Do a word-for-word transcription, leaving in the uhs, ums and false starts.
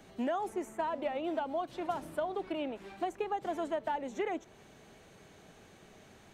Não se sabe ainda a motivação do crime, mas quem vai trazer os detalhes direitinho